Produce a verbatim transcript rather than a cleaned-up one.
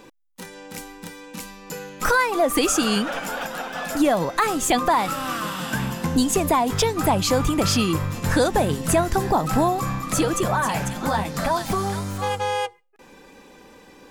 快乐随行，有爱相伴。您现在正在收听的是河北交通广播九九二晚高峰。